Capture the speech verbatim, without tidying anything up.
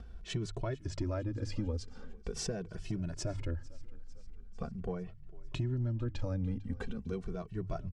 She was quite as delighted as he was, but said a few minutes after, "Button boy, do you remember telling me you couldn't live without your button?"